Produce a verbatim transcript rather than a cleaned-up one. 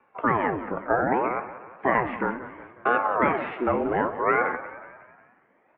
Plan for earlier, faster, and less snowmelt ride.